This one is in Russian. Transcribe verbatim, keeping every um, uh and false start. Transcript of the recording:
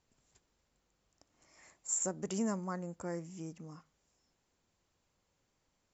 сабрина маленькая ведьма